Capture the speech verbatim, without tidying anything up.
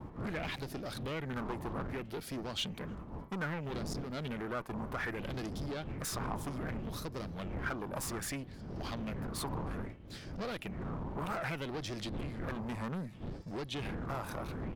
إلى أحدث الأخبار من البيت الأبيض في واشنطن. إنه مراسلنا من الولايات المتحدة الأمريكية الصحفي المخضرم والمحلل السياسي محمد صبحي. ولكن وراء هذا الوجه الجدي المهني وجه آخر